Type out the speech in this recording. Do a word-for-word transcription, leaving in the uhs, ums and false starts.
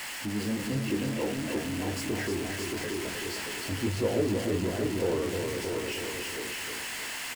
He's an impudent old master and he's always in the